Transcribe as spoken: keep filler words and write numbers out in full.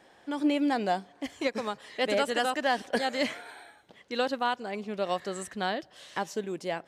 noch nebeneinander. Ja, guck mal. Wer hätte, Wer hätte das gedacht? Das gedacht? Ja, die, die Leute warten eigentlich nur darauf, dass es knallt. Absolut, ja.